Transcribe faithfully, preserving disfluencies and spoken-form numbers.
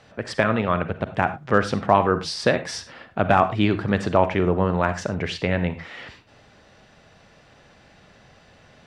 expounding on it, but the, that verse in Proverbs six about he who commits adultery with a woman lacks understanding.